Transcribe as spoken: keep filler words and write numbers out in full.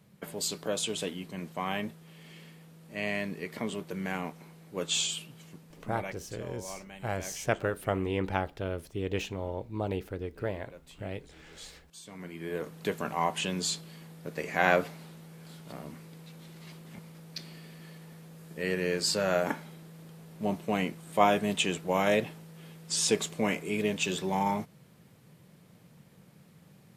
rifle suppressors that you can find, and it comes with the mount, which practices as separate from the impact of the additional money for the grant, right? So many different options that they have. Um, it is uh, one point five inches wide, six point eight inches long.